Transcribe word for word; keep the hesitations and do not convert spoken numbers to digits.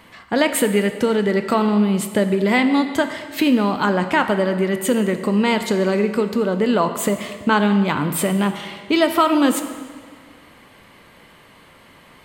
All'ex direttore dell'Economist Bill Hemmoth, fino alla capa della direzione del commercio e dell'agricoltura dell'Ocse Marion Jansen. Il forum